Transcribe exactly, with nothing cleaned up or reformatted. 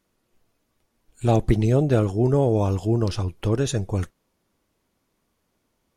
La opinión de alguno o algunos autores en cualquier